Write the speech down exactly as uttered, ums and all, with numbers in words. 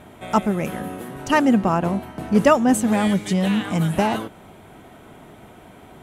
Operator, time in a bottle. You don't mess around with Jim and bet